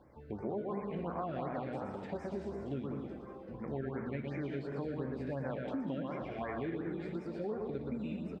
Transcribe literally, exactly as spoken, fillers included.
The Warwick M R I got some tested fluid. In order to make sure this code didn't stand out too much, I later used this fluid for the beads